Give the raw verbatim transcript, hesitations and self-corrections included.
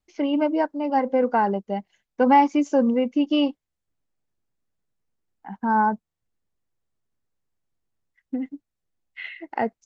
Free में भी अपने घर पे रुका लेते हैं। तो मैं ऐसी सुन रही थी कि हाँ। अच्छा।